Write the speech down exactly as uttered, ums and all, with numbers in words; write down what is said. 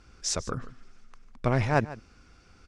supper. But I had